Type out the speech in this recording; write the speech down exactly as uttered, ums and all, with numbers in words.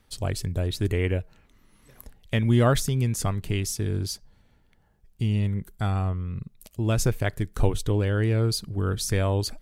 slice and dice the data. Yeah. And we are seeing in some cases in um, less affected coastal areas where sales